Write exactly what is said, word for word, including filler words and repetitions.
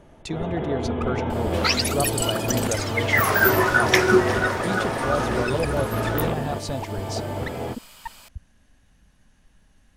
two hundred years of Persian rule were interrupted by a brief restoration. Egypt was for a little more than three and a half centuries